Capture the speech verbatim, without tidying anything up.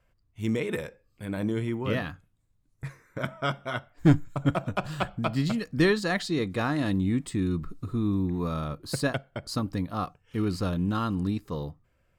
He made it, and I knew he would. Yeah. Did you? There's actually a guy on YouTube who uh, set something up. It was uh, non-lethal,